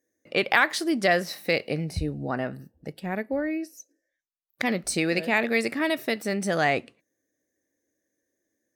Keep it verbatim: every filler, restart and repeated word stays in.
It actually does fit into one of the categories. Kind of two of the categories. It kind of fits into like